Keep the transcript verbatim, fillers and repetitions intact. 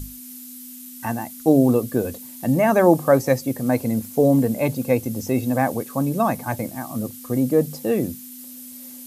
And they all look good. And now they're all processed, you can make an informed and educated decision about which one you like. I think that one looks pretty good too.